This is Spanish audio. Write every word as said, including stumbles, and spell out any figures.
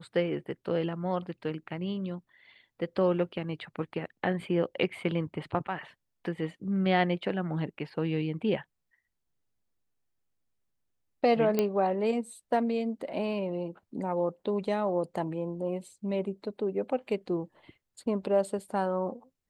ustedes, de todo el amor, de todo el cariño, de todo lo que han hecho, porque han sido excelentes papás. Entonces me han hecho la mujer que soy hoy en día. Pero ¿Sí? al igual es también eh, labor tuya o también es mérito tuyo porque tú siempre has estado